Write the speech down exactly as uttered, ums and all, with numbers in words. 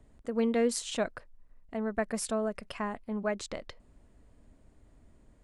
The windows shook, and Rebecca stole like a cat and wedged it.